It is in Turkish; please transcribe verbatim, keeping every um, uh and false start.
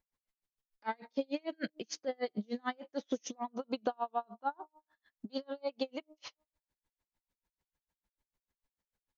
Erkeğin, işte, cinayetle suçlandığı bir davada bir araya gelip